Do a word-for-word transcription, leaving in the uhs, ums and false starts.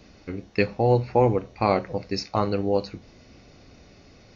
with the whole forward part of this underwater